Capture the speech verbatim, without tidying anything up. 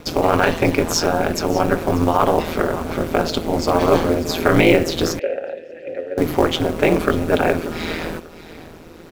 Well, and I think it's uh, it's a wonderful model for, for festivals all over. It's for me, it's just a, I think a really fortunate thing for me that I've